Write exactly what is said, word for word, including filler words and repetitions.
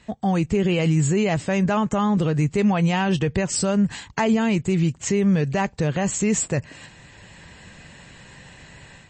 ont été réalisés afin d'entendre des témoignages de personnes ayant été victimes d'actes racistes.